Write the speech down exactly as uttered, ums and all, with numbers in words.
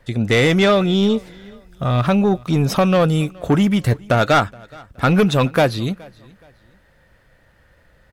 지금 네 명이 어, 한국인 선원이 고립이 됐다가 방금 전까지